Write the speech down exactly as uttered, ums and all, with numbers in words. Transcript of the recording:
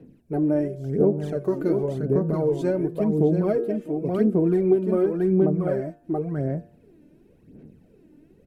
Năm nay, người Úc sẽ có cơ hội để bầu ra một chính phủ mới, chính phủ mới, chính phủ liên minh mới, liên minh mạnh mẽ, mạnh mẽ.